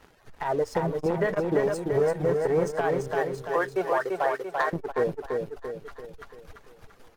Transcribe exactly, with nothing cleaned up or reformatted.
Allison needed a place where his race car engine could be modified and repaired.